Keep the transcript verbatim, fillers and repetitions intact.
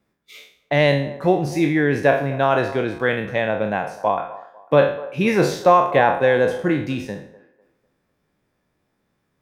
And Colton Sceviour is definitely not as good as Brandon Tanev in that spot. But he's a stopgap there that's pretty decent.